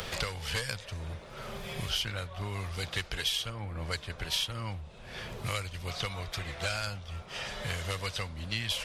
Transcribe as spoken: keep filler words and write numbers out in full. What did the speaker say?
Está o veto, o senador vai ter pressão, não vai ter pressão, na hora de votar uma autoridade, é, vai votar um ministro.